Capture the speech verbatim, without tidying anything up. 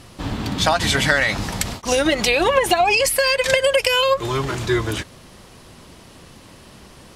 Shanti's returning. Gloom and doom? Is that what you said a minute ago? Gloom and doom is